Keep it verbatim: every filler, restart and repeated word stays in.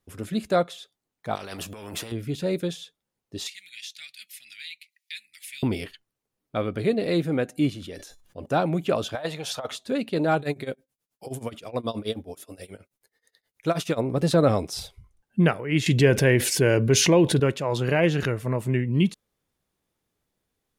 over de vliegtax, K L M's Boeing zeven vier zeven's, de schimmige start-up van de week en nog veel meer. Maar we beginnen even met EasyJet, want daar moet je als reiziger straks twee keer nadenken over wat je allemaal mee aan boord wil nemen. Klaas-Jan, wat is aan de hand? Nou, EasyJet heeft uh, besloten dat je als reiziger vanaf nu niet